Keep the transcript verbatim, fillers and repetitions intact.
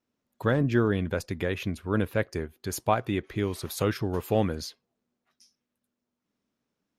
Grand jury investigations were ineffective despite the appeals of social reformers.